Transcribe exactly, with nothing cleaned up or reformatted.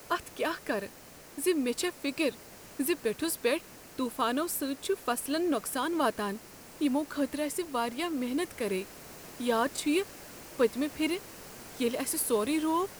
اتھ کیٛاہ کرٕ ز مےٚ چھےٚ فکر ز پیوٚٹھس پیٹھ طوفانو سۭتۍ چھ فصلن نقصان واتان یمو خٲطرٕ اسہ واریاہ محنت کرییہ۔ یاد چھ یہ پٔتمہ پھر ییٚلہ اسہ سورُے روو؟